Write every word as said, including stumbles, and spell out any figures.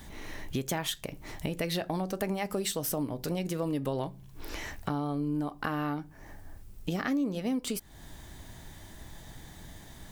je ťažké. Hej, takže ono to tak nejako išlo so mnou. To niekde vo mne bolo. Uh, no a ja ani neviem, či